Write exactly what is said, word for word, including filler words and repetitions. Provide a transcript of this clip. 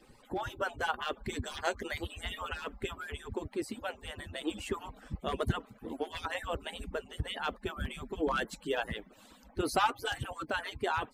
कोई बंदा आपके ग्राहक नहीं है और आपके वीडियो को किसी बंदे ने नहीं शो मतलब हुआ है और नहीं बंदे ने आपके वीडियो को वॉच किया है, तो साफ जाहिर होता है कि आप